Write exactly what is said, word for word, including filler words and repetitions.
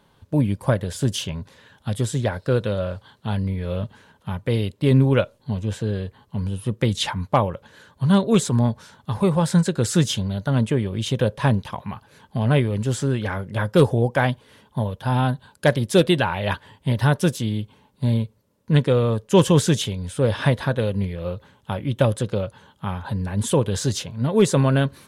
不愉快的事情啊，就是雅各的啊女儿啊被玷污了哦，就是我们就被强暴了哦。那为什么啊会发生这个事情呢？当然就有一些的探讨嘛哦。那有人就是雅雅各活该哦，他自己做得来啦，哎，他自己哎那个做错事情，所以害他的女儿啊遇到这个啊很难受的事情。那为什么呢？